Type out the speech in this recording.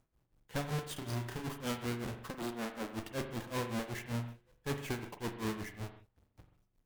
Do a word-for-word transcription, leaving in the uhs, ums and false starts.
Kellogg was the co-founder and president of the Technicolor Motion Picture Corporation.